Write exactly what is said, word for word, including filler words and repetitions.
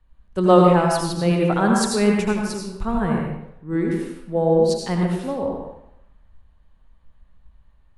The log house was made of unsquared trunks of pine, roof, walls, and a floor.